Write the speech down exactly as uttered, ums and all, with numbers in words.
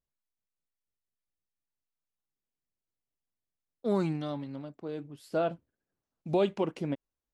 Uy, no, a mí no me puede gustar. Voy porque me